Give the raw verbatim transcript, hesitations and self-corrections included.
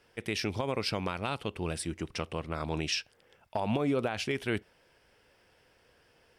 Beszélgetésünk hamarosan már látható lesz YouTube csatornámon is. A mai adás létrejött